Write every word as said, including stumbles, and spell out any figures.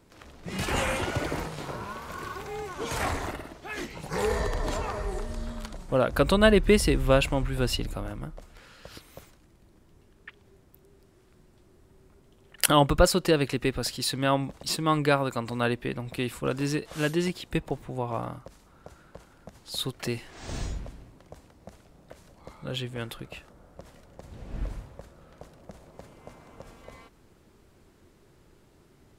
Voilà, quand on a l'épée, c'est vachement plus facile quand même. Hein. Alors, on peut pas sauter avec l'épée parce qu'il se met en, il se met en garde quand on a l'épée. Donc il faut la, dés la déséquiper pour pouvoir euh, sauter. Là j'ai vu un truc.